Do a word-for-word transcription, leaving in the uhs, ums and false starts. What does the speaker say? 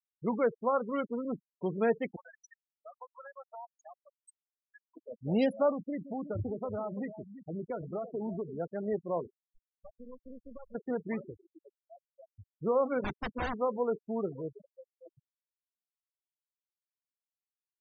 Druga je stvar, druga je kad imaš kozmetiku. Nije stvar u tri puta, ti ga sad različi. A mi kažeš, brate, uzodi, ja kažem, nije problem. Da ti ne pričaš. Dobre, da ti pravi dva bole skure.